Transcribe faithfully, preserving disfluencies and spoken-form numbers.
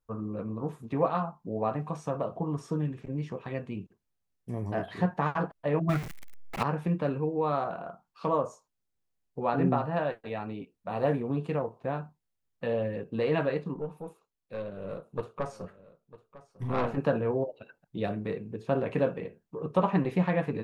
ال- الروف دي وقع، وبعدين كسر بقى كل الصين اللي في النيش والحاجات دي. يا نهار آه، اسود. خدت علقه يومها. عارف انت اللي هو خلاص. وبعدين مم. بعدها يعني بعدها بيومين كده وبتاع، آه لقينا بقيه الارفف آه بتتكسر. عارف اه. انت اللي هو يعني ب- بتفلق كده ب- اتضح ان في حاجه في